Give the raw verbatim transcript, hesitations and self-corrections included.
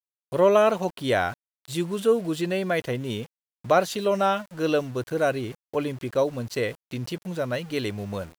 रलार हकीया जिगुजौ गुजिनै मायथाइनि बार्सिल'ना गोलोम बोथोरारि अलिम्पिकआव मोनसे दिन्थिफुंजानाय गेलेमुमोन।